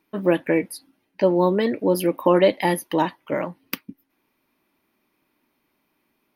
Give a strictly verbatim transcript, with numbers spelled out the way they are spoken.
According to records, the woman was recorded as Black Girl.